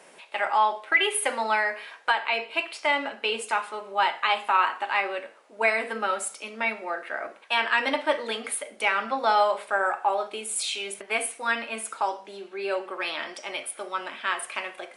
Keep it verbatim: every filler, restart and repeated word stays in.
that are all pretty similar, but I picked them based off of what I thought that I would wear the most in my wardrobe. And I'm gonna put links down below for all of these shoes. This one is called the Rio Grande, and it's the one that has kind of like